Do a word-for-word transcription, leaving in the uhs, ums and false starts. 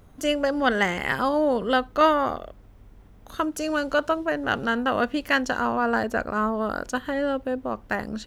จริงไปหมดแล้วแล้วก็ความจริงมันก็ต้องเป็นแบบนั้นแต่ว่าพี่กันจะเอาอะไรจากเราอ่ะจะให้เราไปบอกแต่ง